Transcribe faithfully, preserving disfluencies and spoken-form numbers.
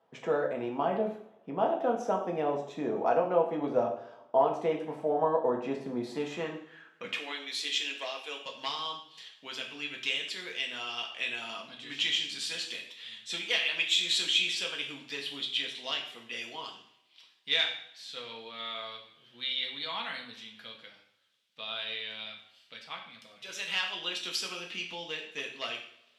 Sure, and he might have he might have done something else too. I don't know if he was a onstage performer or just a musician, a touring musician in vaudeville. But Mom was, I believe, a dancer and a and a Magician. magician's assistant. So yeah, I mean, she so she's somebody who this was just like from day one. Yeah. So uh, we we honor Imogene Coca by uh, by talking about it. Does it have a list of some of the people that that like